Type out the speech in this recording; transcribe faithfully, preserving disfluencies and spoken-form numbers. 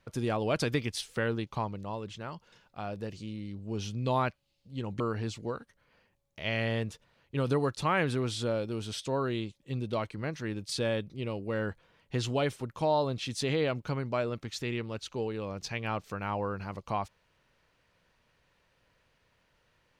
to the Alouettes. I think it's fairly common knowledge now uh, that he was not, you know, for his work. And, you know, there were times, there was uh, there was a story in the documentary that said, you know, where his wife would call and she'd say, hey, I'm coming by Olympic Stadium. Let's go, you know, let's hang out for an hour and have a coffee.